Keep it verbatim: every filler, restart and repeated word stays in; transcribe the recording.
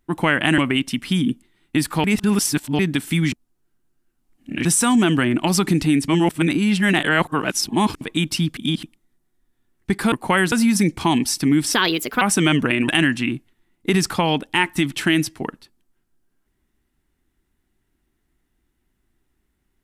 require energy of A T P is called fluid diffusion. The cell membrane also contains more of an Asian of A T P. Because it requires us using pumps to move solutes across a membrane with energy, it is called active transport.